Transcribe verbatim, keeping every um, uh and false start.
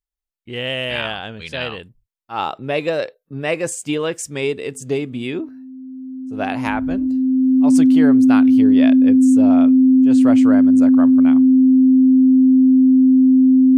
Yeah, now, I'm excited. Uh, Mega Mega Steelix made its debut, so that happened. Also, Kyurem's not here yet. It's uh, just Reshiram and Zekrom for now.